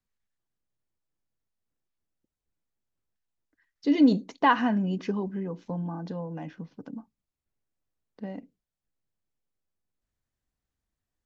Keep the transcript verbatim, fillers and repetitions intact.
就是你大汗淋漓之后不是有风吗？就蛮舒服的嘛。对，